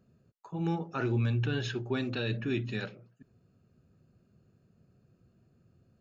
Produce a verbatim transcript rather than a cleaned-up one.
Como argumentó en su cuenta de Twitter,